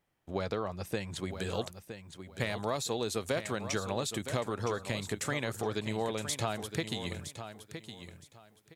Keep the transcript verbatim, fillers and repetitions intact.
weather on the things we build. Pam Russell is a veteran journalist who covered Hurricane Katrina for the New Orleans Times-Picayune.